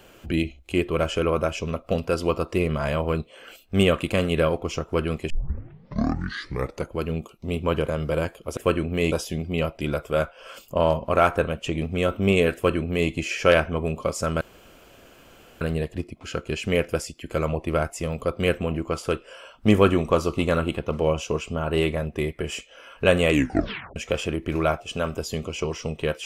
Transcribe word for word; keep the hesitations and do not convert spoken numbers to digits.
két órás előadásomnak pont ez volt a témája, hogy mi, akik ennyire okosak vagyunk, és ismertek vagyunk, mi magyar emberek, azért vagyunk még leszünk miatt, illetve a, a rátermettségünk miatt, miért vagyunk mégis saját magunkkal szemben ennyire kritikusak, és miért veszítjük el a motivációnkat, miért mondjuk azt, hogy mi vagyunk azok, igen, akiket a balsors már régen tép, és lenyeljük és keserű pirulát, és nem teszünk a sorsunkért